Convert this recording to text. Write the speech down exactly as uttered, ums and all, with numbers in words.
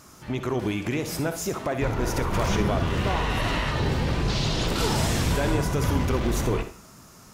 Микробы и грязь на всех поверхностях вашей ванны. Доместос ультрагустой.